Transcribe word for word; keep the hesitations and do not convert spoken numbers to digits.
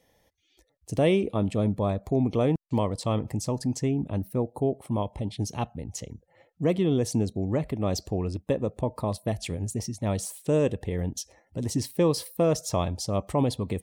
Today, I'm joined by Paul McGlone from our retirement consulting team and Phil Cork from our pensions admin team. Regular listeners will recognise Paul as a bit of a podcast veteran, as this is now his third appearance, but this is Phil's first time, so I promise we'll give